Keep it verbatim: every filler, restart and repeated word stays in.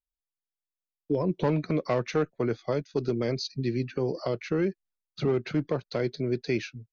One Tongan archer qualified for the men's individual archery through a tripartite invitation.